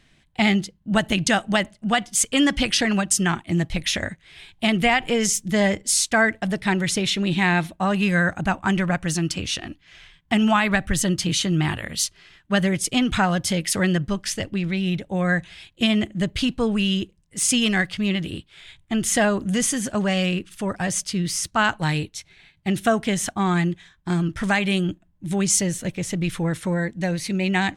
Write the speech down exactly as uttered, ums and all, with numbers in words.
and what they don't, what what's in the picture and what's not in the picture. And that is the start of the conversation we have all year about underrepresentation and why representation matters, whether it's in politics or in the books that we read or in the people we see in our community. And so this is a way for us to spotlight and focus on um, providing voices, like I said before, for those who may not